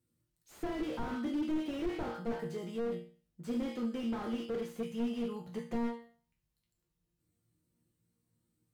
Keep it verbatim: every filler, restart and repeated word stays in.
साढ़ी आमदनी दे केड़े बक्ख बक्ख जरिए जिन्हें तुंदी माली परिस्थितियों गी रूप दिता है।